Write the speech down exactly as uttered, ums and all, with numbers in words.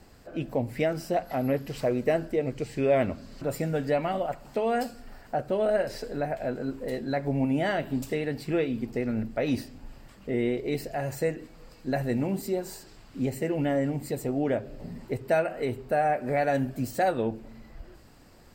y confianza a nuestros habitantes y a nuestros ciudadanos, haciendo el llamado a todas a toda la, la comunidad que integra en Chiloé y que integra en el país, eh, es hacer las denuncias y hacer una denuncia segura. Está, está garantizado